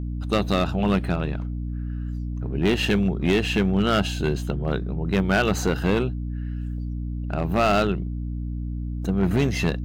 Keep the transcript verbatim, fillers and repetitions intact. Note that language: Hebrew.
חטאת הרחמון לקריא. אבל יש, יש אמונה שאתה מגיע מעל השכל, אבל אתה מבין ש...